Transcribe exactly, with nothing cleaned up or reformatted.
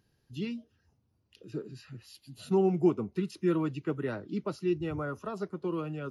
День с Новым годом, тридцать первого декабря. И последняя моя фраза, которую они